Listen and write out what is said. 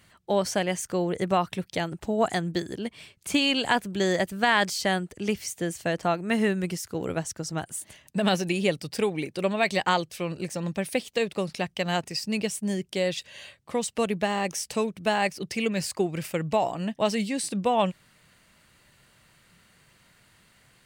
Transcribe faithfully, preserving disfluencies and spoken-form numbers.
och sälja skor i bakluckan på en bil till att bli ett världskänt livsstilsföretag med hur mycket skor och väskor som helst. Nej, men alltså, det är helt otroligt. Och de har verkligen allt från liksom, de perfekta utgångsklackarna till snygga sneakers, crossbody bags, tote bags och till och med skor för barn. Och alltså just barn...